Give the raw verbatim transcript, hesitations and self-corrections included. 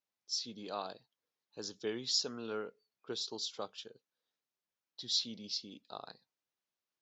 C d I, has a very similar crystal structure to C d C I.